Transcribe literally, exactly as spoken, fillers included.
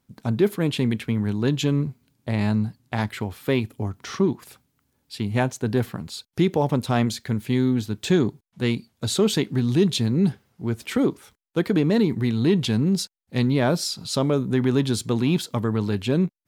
I'm differentiating between religion and actual faith or truth. See, that's the difference. People oftentimes confuse the two. They associate religion with truth. There could be many religions, and yes, some of the religious beliefs of a religion